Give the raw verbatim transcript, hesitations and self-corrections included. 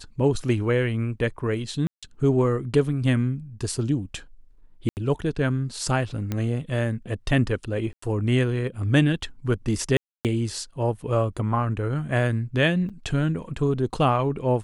mostly wearing decorations, who were giving him the salute. He looked at them silently and attentively for nearly a minute with the steady gaze of a commander, and then turned to the cloud of